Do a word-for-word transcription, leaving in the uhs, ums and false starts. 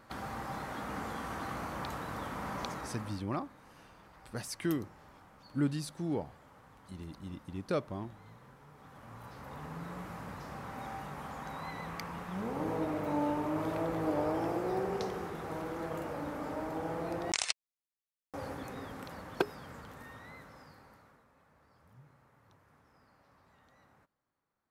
cette vision-là, parce que le discours, il est, il est, il est top, hein.